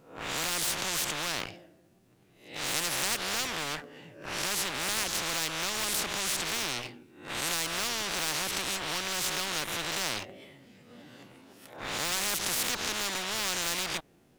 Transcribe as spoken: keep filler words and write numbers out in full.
forced away. And if that number doesn't match what I know I'm supposed to be, then I know that I have to eat one less donut for the day. Or I have to skip the number one and I need to